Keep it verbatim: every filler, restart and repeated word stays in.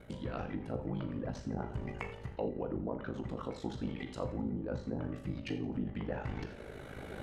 معيار تبويم الأسنان، أول مركز تخصصي لتبويم الأسنان في جنوب البلاد.